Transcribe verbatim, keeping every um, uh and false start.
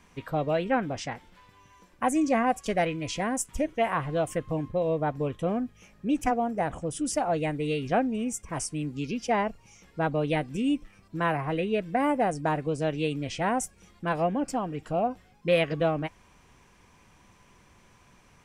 آمریکا با ایران باشد. از این جهت که در این نشست طبق اهداف پومپئو و بولتون می توان در خصوص آینده ایران نیز تصمیم گیری کرد و باید دید مرحله بعد از برگزاری این نشست مقامات آمریکا به اقدام